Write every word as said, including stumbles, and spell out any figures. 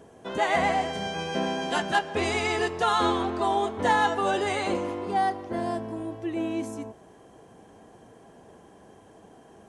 Peut-être rattraper le temps qu'on t'a volé. Y a de la complicité.